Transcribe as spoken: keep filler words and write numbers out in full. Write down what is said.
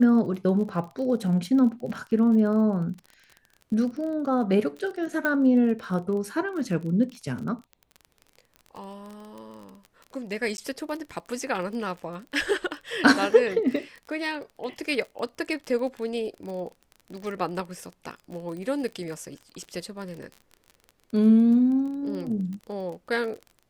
우리 너무 바쁘고 정신없고 막 이러면 누군가 매력적인 사람을 봐도 사랑을 잘 못 느끼지 않아? 아, 그럼 내가 이십 대 초반에 바쁘지가 않았나 봐. 나는 그냥 어떻게, 어떻게 되고 보니 뭐 누구를 만나고 있었다. 뭐 이런 느낌이었어. 이십 대 초반에는. 음, 음, 어, 그냥